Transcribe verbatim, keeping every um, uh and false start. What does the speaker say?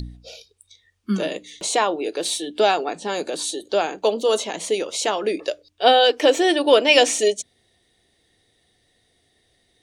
对，下午有个时段，晚上有个时段，工作起来是有效率的。呃，可是如果那个时